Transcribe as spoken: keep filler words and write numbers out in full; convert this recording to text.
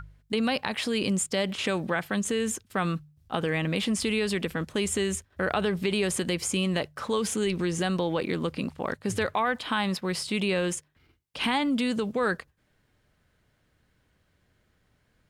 They might actually instead show references from other animation studios or different places or other videos that they've seen that closely resemble what you're looking for. Because there are times where studios can do the work